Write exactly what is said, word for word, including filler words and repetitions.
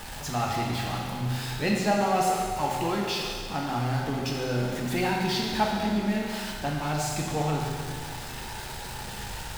zwar tätig waren. Und wenn Sie dann mal was auf Deutsch an eine deutsche Entfernung geschickt hatten per E-Mail, dann war das gebrochen